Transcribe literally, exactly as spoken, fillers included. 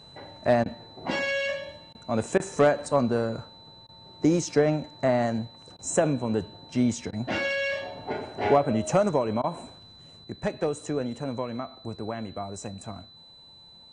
and on the fifth fret on the D string and seventh on the G string. What happens? You turn the volume off, you pick those two and you turn the volume up with the whammy bar at the same time.